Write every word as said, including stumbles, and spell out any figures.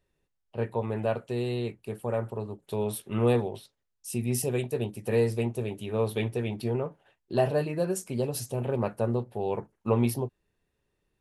recomendarte que fueran productos nuevos. Si dice dos mil veintitrés, dos mil veintidós, dos mil veintiuno, la realidad es que ya los están rematando por lo mismo.